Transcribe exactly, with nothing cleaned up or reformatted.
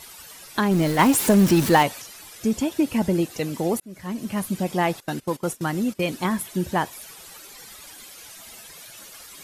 Eine Leistung, die bleibt. Die Techniker belegt im großen Krankenkassenvergleich von Focus Money den ersten Platz.